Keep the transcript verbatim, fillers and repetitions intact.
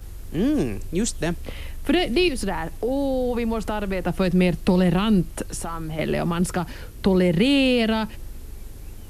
Mm, just det. För det, det är ju sådär, åh, vi måste arbeta för ett mer tolerant samhälle och man ska tolerera